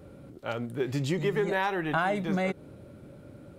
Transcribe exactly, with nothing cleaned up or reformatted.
Um, th did you give him yeah, that, or did I he made?